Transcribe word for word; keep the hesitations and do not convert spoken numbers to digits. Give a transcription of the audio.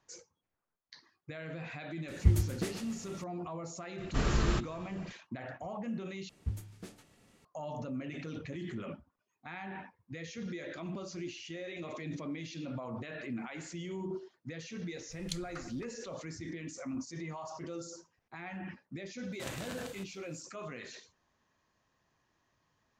There have been a few suggestions from our side to the state government that organ donation of the medical curriculum, and there should be a compulsory sharing of information about death in I C U. There should be a centralized list of recipients among city hospitals, and there should be a health insurance coverage